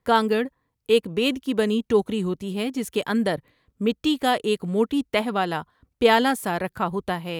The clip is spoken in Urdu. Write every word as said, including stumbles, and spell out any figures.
کانگڑ ایک بید کی بنی ٹوکری ہوتی ہے جس کے اندر مٹی کا ایک موٹی تہ والا پیالہ سا رکھا ہوتا ہے ۔